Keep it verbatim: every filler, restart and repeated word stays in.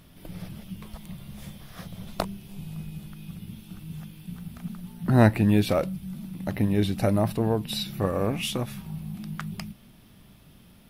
I can use that. I can use the tin afterwards for other stuff.